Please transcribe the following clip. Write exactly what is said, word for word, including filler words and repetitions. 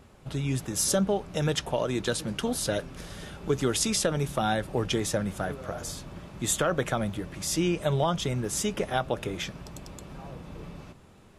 To use this simple image quality adjustment tool set with your C seventy-five or J seventy-five press. You start by coming to your P C and launching the Sika application.